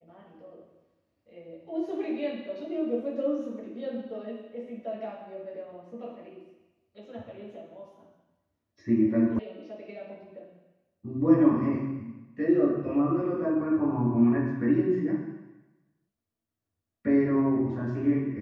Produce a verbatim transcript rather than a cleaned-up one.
mal y todo. Eh, un sufrimiento, yo digo que fue todo un sufrimiento es, ese intercambio, pero súper feliz. Es una experiencia hermosa. Sí, tal cual. Digo que ya te queda poquito. Bueno, eh, te digo, tomándolo tal cual como, como una experiencia, pero, o sea, sí,